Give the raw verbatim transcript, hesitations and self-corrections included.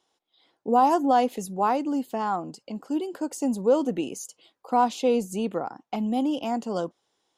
Wildlife is widely found, including Cookson's wildebeest, Crawshay's zebra, and many antelope.